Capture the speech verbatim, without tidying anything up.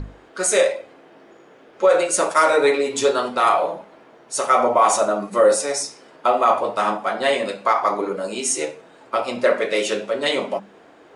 Kasi, pwedeng sa kare-religion ng tao, sa kababasa ng verses, ang mapuntahan pa niya yung nagpapagulo ng isip, ang interpretation pa niya yung